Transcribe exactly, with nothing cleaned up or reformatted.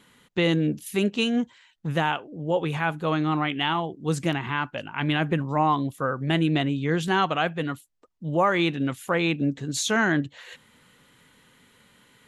been thinking that what we have going on right now was going to happen. I mean, I've been wrong for many, many years now, but I've been af- worried and afraid and concerned